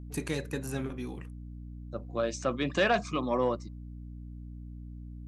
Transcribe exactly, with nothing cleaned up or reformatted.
تكات كده زي ما بيقولوا. طب كويس. طب انت ايه رايك في الامارات؟